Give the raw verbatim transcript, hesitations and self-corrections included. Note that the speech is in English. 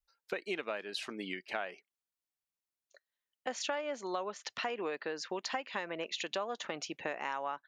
for innovators from the U K. Australia's lowest paid workers will take home an extra one dollar twenty per hour